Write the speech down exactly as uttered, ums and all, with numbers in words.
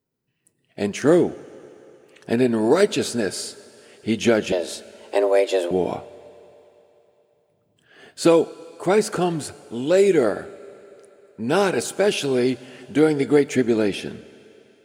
and true, and in righteousness he judges and wages war. So Christ comes later, not especially during the Great Tribulation.